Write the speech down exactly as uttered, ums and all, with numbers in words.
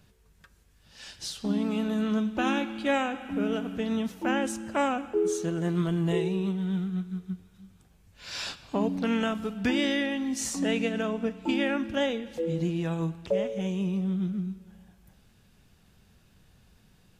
Swinging in the backyard, pull up in your fast car, selling my name. Open up a beer and you say get over here and play a video game.